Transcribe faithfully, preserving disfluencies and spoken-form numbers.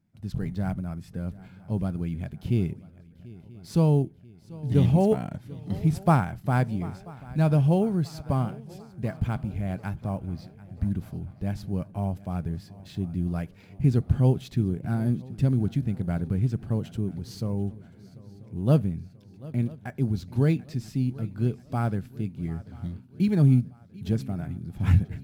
this great job and all this stuff. Oh, by the way, you have a kid. So the yeah, whole, he's five. he's five, five years. Now the whole response that Poppy had, I thought was beautiful. That's what all fathers should do. Like his approach to it, uh, tell me what you think about it, but his approach to it was so loving. And it was great to see a good father figure, mm-hmm. even though he just found out he was a father.